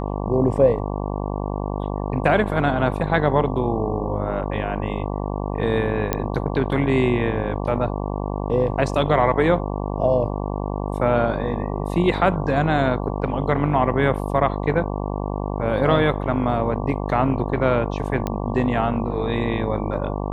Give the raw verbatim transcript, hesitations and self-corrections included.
بيقولوا فايد. انت عارف، انا انا في حاجه برضو، آه، يعني آه، انت كنت بتقول لي آه، بتاع ده، ايه؟ عايز تأجر عربيه. اه. ففي حد انا كنت مأجر منه عربيه في فرح كده، فايه اه. رأيك لما اوديك عنده كده تشوف الدنيا عنده ايه، ولا